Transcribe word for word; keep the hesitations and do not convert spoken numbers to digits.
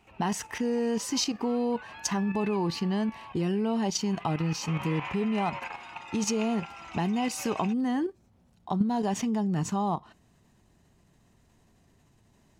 마스크 쓰시고 장 보러 오시는 옐로하신 어르신들 뵈면 이젠 만날 수 없는 엄마가 생각나서